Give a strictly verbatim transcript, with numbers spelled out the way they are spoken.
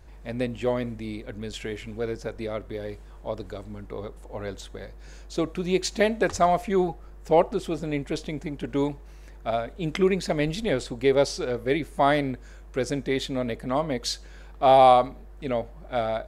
and then join the administration, whether it's at the R B I or the government or, or elsewhere. So to the extent that some of you thought this was an interesting thing to do, uh, including some engineers who gave us a very fine presentation on economics, um, you know, uh,